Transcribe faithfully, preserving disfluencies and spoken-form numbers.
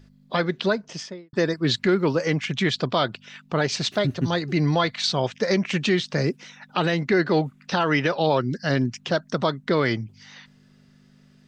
I would like to say that it was Google that introduced the bug, but I suspect it might have been Microsoft that introduced it, and then Google carried it on and kept the bug going.